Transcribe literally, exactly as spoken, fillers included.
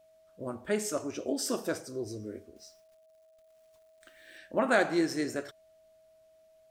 or on Pesach, which are also festivals of miracles. And one of the ideas is that